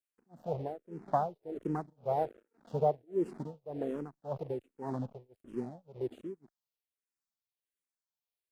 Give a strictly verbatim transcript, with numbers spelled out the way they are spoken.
Informar que um pai tendo que madrugar, chegar duas, três da manhã na porta da escola, no começo de ano, letivo,